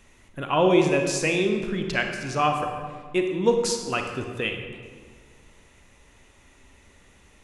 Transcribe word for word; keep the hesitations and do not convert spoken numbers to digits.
And always that same pretext is offered. It looks like the thing.